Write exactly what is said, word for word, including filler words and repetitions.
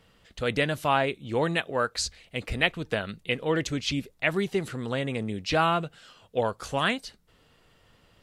to identify your networks and connect with them in order to achieve everything from landing a new job or client